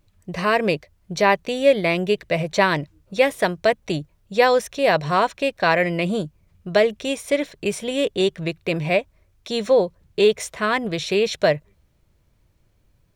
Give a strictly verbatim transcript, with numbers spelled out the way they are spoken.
धार्मिक, जातीय लैंगिक पहचान, या संपत्ति, या उसके अभाव के कारण नहीं, बल्कि सिर्फ़ इसलिए एक विक्टिम है, कि वो, एक स्थान विशेष पर